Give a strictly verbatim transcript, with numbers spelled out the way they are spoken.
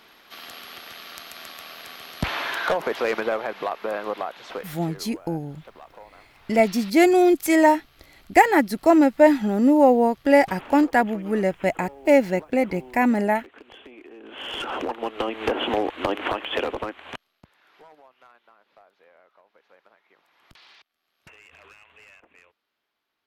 Vonji o. Le dzidjenu ŋuti la, Ghana dukɔme ƒe hlɔ̃nuwɔwɔ kple akɔnta bubu le ƒe akpe eve kple ɖeka me la.